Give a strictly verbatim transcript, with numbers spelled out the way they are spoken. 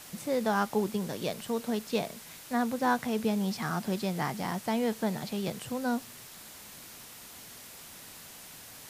每次都要固定的演出推荐。那不知道 K 编你想要推荐大家三月份哪些演出呢？